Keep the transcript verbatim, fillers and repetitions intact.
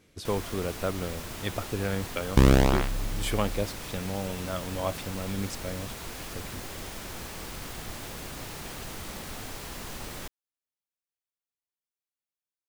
s'asseoir autour de la table et partager la même expérience. Sur un casque, finalement, on, a, on aura finalement la même expérience.